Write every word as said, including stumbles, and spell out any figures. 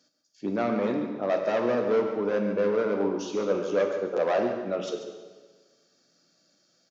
Finalment, a la taula deu podem veure l'evolució dels llocs de treball en el setembre.